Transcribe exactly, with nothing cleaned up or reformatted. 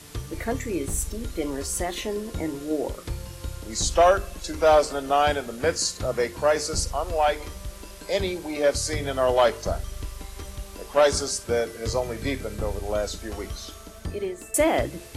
The country is steeped in recession and war. We start two thousand nine in the midst of a crisis unlike any we have seen in our lifetime. A crisis that has only deepened over the last few weeks. It is said